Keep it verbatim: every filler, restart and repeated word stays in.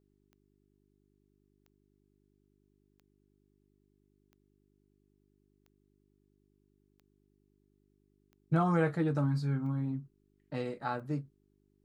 No, mira que yo también soy muy eh, adicto